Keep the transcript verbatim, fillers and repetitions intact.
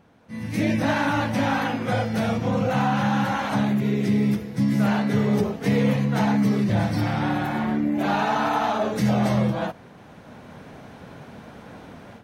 Kita akan bertemu lagi, satu pintaku jangan kau coba.